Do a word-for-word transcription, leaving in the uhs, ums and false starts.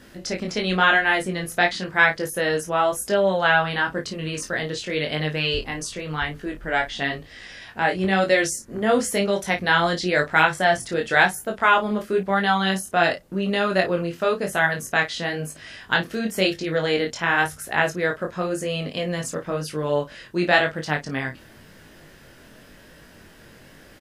to continue modernizing inspection practices while still allowing opportunities for industry to innovate and streamline food production. Uh, you know, there's no single technology or process to address the problem of foodborne illness, but we know that when we focus our inspections on food safety related tasks, as we are proposing in this proposed rule, we better protect Americans.